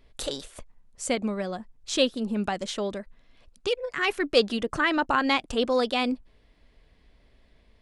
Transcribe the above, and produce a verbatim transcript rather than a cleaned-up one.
"Keith," said Marilla, shaking him by the shoulder, "didn't I forbid you to climb up on that table again?"